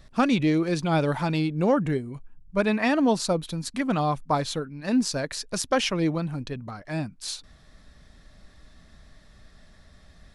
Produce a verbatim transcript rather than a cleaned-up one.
Honeydew is neither honey nor dew, but an animal substance given off by certain insects, especially when hunted by ants.